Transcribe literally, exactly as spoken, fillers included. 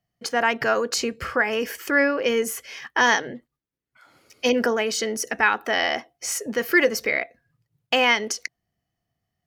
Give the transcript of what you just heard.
that I go to pray through is um, in Galatians about the the fruit of the Spirit. And